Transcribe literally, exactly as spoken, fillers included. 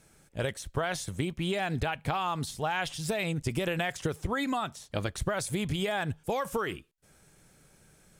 at expressvpn.com slash Zane to get an extra three months of ExpressVPN for free.